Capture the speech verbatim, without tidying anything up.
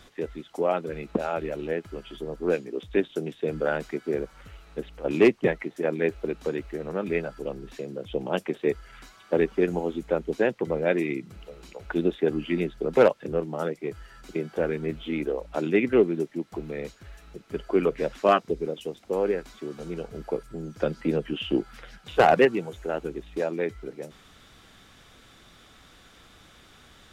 qualsiasi squadra in Italia, all'estero, non ci sono problemi. Lo stesso mi sembra anche per, per Spalletti, anche se all'estero è parecchio che non allena, però mi sembra, insomma, anche se stare fermo così tanto tempo magari non credo sia ruginiscono, però è normale che rientrare nel giro. Allegri lo vedo più come, per quello che ha fatto, per la sua storia, secondo me un, un tantino più su. Sarri ha dimostrato che sia all'estero che anche